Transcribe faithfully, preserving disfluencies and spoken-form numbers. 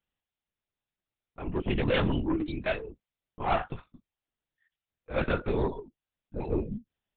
Kampusnya juga yang menggulingkan suatu satu